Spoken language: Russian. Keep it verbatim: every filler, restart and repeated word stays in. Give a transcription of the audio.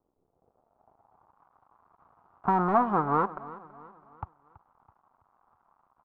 Она живет.